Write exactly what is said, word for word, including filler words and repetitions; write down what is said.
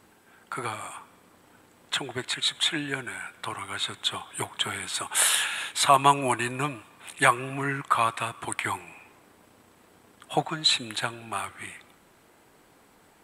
그가 천구백칠십칠 년에 돌아가셨죠. 욕조에서. 사망 원인은 약물 가다 복용 혹은 심장마비.